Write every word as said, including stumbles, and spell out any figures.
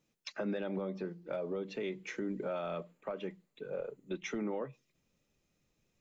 and then I'm going to uh, rotate true uh, project uh, the True North